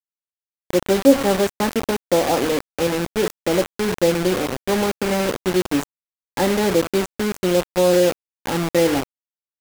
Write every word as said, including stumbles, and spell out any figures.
The project covers multiple store outlets and includes selective branding and promotional activities under the Tasty Singapore umbrella.